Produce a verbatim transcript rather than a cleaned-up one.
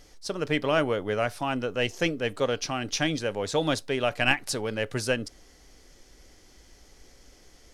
some of the people I work with, I find that they think they've got to try and change their voice, almost be like an actor when they're presenting.